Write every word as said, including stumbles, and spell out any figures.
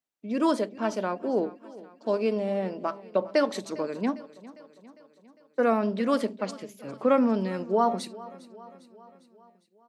유로 잭팟이라고 거기는 막 몇백억씩 주거든요. 그런 유로 잭팟이 됐어요. 그러면은 뭐 하고 싶어?